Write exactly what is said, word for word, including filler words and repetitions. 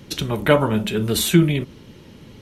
system of government in the Sunni